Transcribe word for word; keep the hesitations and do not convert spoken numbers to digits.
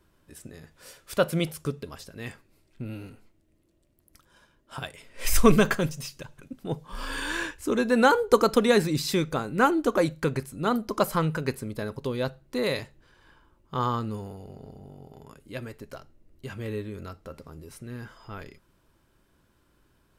ですね。ふたつみっつ食ってましたね。うん。はい。そんな感じでした。もう、それでなんとかとりあえずいっしゅうかん、なんとかいっかげつ、なんとかさんかげつみたいなことをやって、あのー、やめてた。やめれるようになったって感じですね。はい。